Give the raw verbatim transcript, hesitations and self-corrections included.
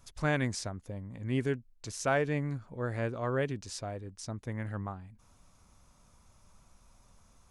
It's planning something and either deciding or had already decided something in her mind.